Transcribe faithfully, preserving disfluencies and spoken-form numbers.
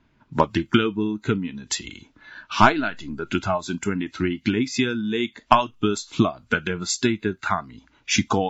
but the global community, highlighting the two thousand twenty-three Glacier Lake outburst flood that devastated Thami. She called